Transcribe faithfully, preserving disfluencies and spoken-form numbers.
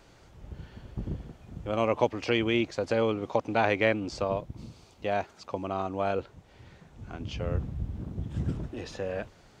You have another couple, three weeks, I'd say we'll be cutting that again. So yeah, it's coming on well, and sure, it's uh,